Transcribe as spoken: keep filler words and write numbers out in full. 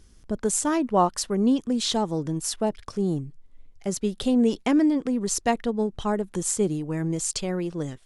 But the sidewalks were neatly shoveled and swept clean, as became the eminently respectable part of the city where Miss Terry lived.